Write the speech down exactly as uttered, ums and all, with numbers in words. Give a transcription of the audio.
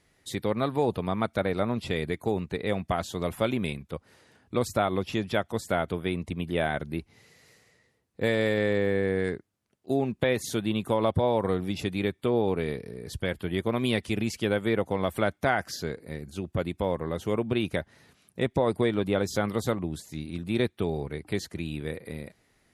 Si torna al voto, ma Mattarella non cede, Conte è a un passo dal fallimento. Lo stallo ci è già costato venti miliardi. Eh, un pezzo di Nicola Porro, il vice direttore, esperto di economia, chi rischia davvero con la flat tax, eh, zuppa di Porro, la sua rubrica, e poi quello di Alessandro Sallusti, il direttore, che scrive... Eh,